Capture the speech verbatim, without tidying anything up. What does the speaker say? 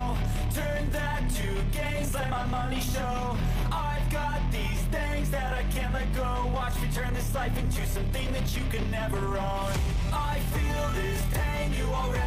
Turn that to gains, let my money show. I've got these things that I can't let go. Watch me turn this life into something that you can never own. I feel this pain, you already